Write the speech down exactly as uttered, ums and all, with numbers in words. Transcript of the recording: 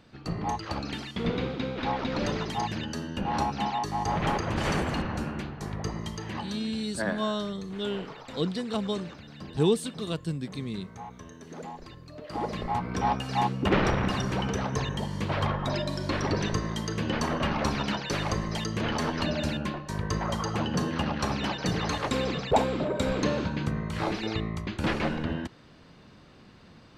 이 상황을 네. 언젠가 한번 배웠을 것 같은 느낌이.